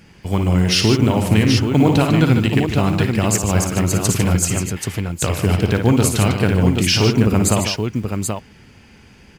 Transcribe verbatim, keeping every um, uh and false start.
und neue Schulden aufnehmen, um unter anderem die geplante Gaspreisbremse zu finanzieren. Dafür hatte der Bundestag erneut die Schuldenbremse